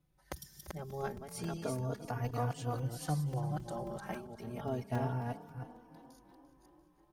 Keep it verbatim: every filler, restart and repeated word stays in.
有冇人知道大角咀深旺道係點去㗎